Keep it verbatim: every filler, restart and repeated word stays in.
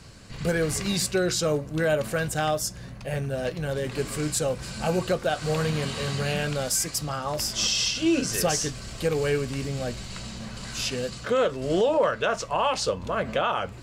but it was Easter, so we were at a friend's house, and uh, you know, they had good food. So I woke up that morning and, and ran uh, six miles. Jesus! So I could get away with eating like shit. Good Lord, that's awesome! My God.